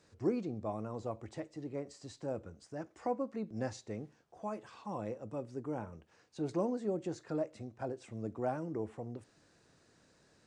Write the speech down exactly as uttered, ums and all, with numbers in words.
Breeding barn owls are protected against disturbance. They're probably nesting quite high above the ground. So as long as you're just collecting pellets from the ground or from the